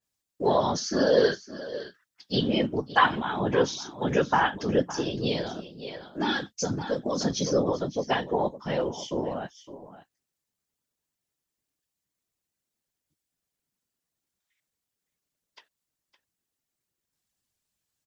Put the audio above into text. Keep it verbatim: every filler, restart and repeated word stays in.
我是是音乐不当嘛，我就我就把我就结业了。那整个过程其实我都不敢跟我朋友说。